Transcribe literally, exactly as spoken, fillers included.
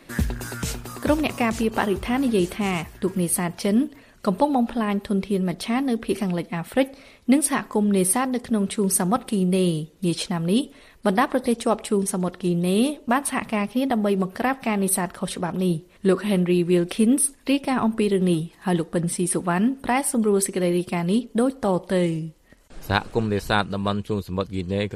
ក្រុមអ្នកការពារបរិស្ថាននិយាយថាទូកនេសាទចិនកំពុងបំផ្លាញធនធានមច្ឆានៅភាគខាងលិចអាហ្វ្រិកនិងសហគមន៍នេសាទនៅក្នុងឈូងសមុទ្រគីណេនាឆ្នាំនេះបណ្ដាប្រទេសជាប់ឈូងសមុទ្រគីណេបានសហការគ្នាដើម្បីបង្ក្រាបការនេសាទខុសច្បាប់នេះលោក Henry Wilkins រាយការណ៍អំពីរឿងនេះហើយលោក ពិនស៊ីសុវណ្ណប្រែសម្រួលសេចក្តីរាយការណ៍នេះដូចតទៅសហគមន៍នេសាទតំបន់ឈូងសមុទ្រគីណេ